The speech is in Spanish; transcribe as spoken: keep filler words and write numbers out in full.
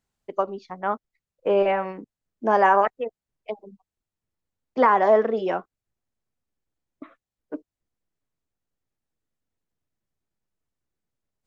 de comillas, ¿no? Eh, no, la verdad que, eh, claro, del río.